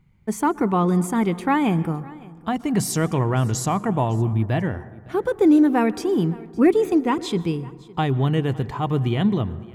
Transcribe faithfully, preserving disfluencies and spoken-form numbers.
A soccer ball inside a triangle. I think a circle around a soccer ball would be better. How about the name of our team? Where do you think that should be? I want it at the top of the emblem.